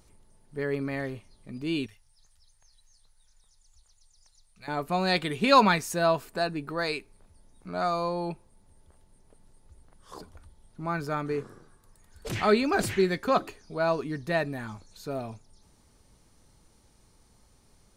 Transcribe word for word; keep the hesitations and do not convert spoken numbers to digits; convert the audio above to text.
Very merry indeed. Now, if only I could heal myself, that'd be great. No. Come on, zombie. Oh, you must be the cook. Well, you're dead now, so.